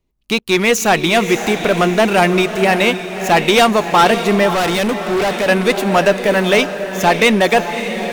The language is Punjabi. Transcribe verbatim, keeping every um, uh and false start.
ਕਿ ਕਿਵੇਂ ਸਾਡੀਆਂ ਵਿੱਤੀ ਪ੍ਰਬੰਧਨ ਰਣਨੀਤੀਆਂ ਨੇ ਸਾਡੀਆਂ ਵਪਾਰਕ ਜ਼ਿੰਮੇਵਾਰੀਆਂ ਨੂੰ ਪੂਰਾ ਕਰਨ ਵਿੱਚ ਮਦਦ ਕਰਨ ਲਈ ਸਾਡੇ ਨਕਦ